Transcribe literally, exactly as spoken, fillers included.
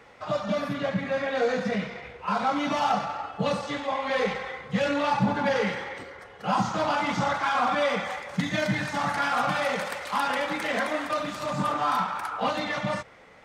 কতজন BJP MLA হয়েছে, আগামীবার পশ্চিমবঙ্গে গেরুয়া ফুটবে, রাষ্ট্রবাদী সরকার হবে, বিজেপির সরকার হবে। আর এদিকে হেমন্ত বিশ্ব শর্মা, ওদিকে